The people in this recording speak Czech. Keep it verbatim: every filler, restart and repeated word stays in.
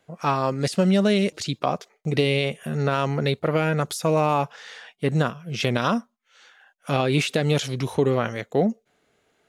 A my jsme měli případ, kdy nám nejprve napsala jedna žena, již téměř v důchodovém věku,